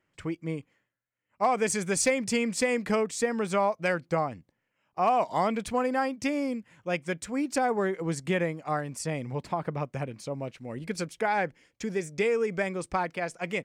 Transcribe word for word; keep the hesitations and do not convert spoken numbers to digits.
Tweet me. Oh, this is the same team, same coach, same result. They're done. Oh, on to twenty nineteen. Like, the tweets I were, was getting are insane. We'll talk about that and so much more. You can subscribe to this daily Bengals podcast. Again,